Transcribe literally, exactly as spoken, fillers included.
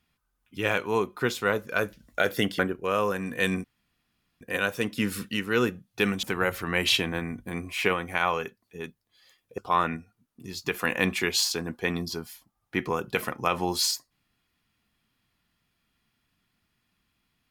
Yeah, well, Christopher, I I, I think you did it well, and and and I think you've you've really demonstrated the Reformation and, and showing how it it upon these different interests and opinions of people at different levels.